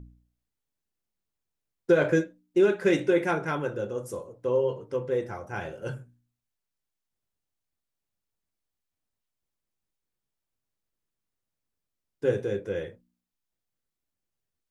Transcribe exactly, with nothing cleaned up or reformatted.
对啊，可因为可以对抗他们的都走都都被淘汰了。对对对，